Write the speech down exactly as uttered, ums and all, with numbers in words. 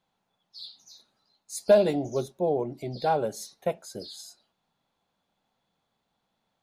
Spelling was born in Dallas, Texas.